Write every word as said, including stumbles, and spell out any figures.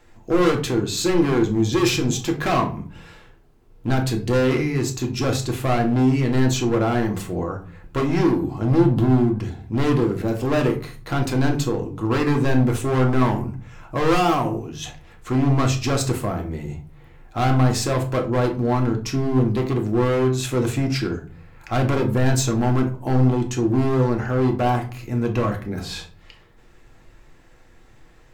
orators, singers, musicians to come. Not today is to justify me and answer what I am for, but you, a new brood, native, athletic, continental, greater than before known. Arouse, for you must justify me. I myself but write one or two indicative words for the future. I but advance a moment only to wheel and hurry back in the darkness.